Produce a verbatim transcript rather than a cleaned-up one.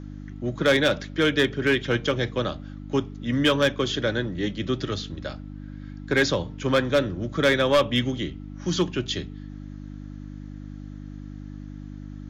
우크라이나 특별대표를 결정했거나 곧 임명할 것이라는 얘기도 들었습니다. 그래서 조만간 우크라이나와 미국이 후속 조치,